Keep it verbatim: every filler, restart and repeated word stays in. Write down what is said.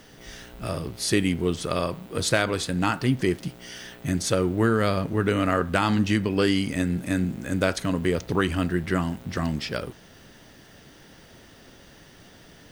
Uh, city was uh, established in nineteen fifty, and so we're uh, we're doing our Diamond Jubilee, and, and, and that's going to be a three hundred drone drone show.